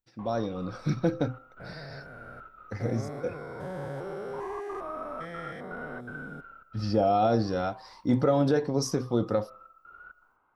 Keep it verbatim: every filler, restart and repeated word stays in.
Baiano. Pois é. Já, já. E para onde é que você foi para